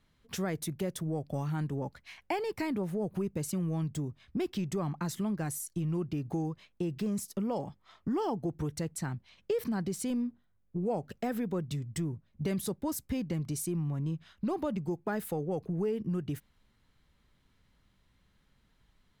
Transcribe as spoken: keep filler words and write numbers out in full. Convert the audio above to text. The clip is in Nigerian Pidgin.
try to get work or handwork. Any kind of work wey person wan do, make e do am as long as e no dey go against law. Law go protect am. If na the same work everybody do, dem suppose pay dem the same money. Nobody go kpai for work wey no dey